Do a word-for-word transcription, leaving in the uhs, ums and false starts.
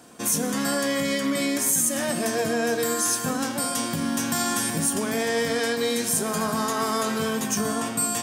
Time is satisfied is when he's on a drum.